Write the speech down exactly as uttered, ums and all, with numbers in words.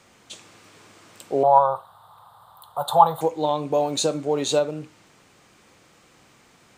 or a twenty foot long Boeing seven forty-seven.